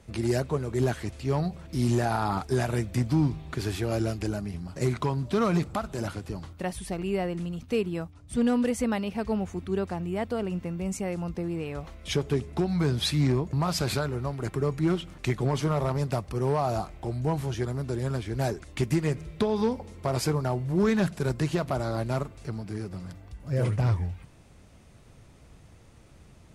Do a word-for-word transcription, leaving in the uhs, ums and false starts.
tranquilidad con lo que es la gestión y la, la rectitud que se lleva adelante en la misma. El control es parte de la gestión. Tras su salida del ministerio, su nombre se maneja como futuro candidato a la Intendencia de Montevideo. Yo estoy convencido, más allá de los nombres propios, que como es una herramienta probada, con buen funcionamiento a nivel nacional, que tiene todo para hacer una buena estrategia para ganar en Montevideo también. Hay hartazgo.